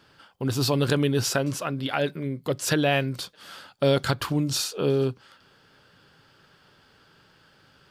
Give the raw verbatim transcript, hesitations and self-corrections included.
Und es ist so eine Reminiszenz an die alten Godzilla-Cartoons, äh,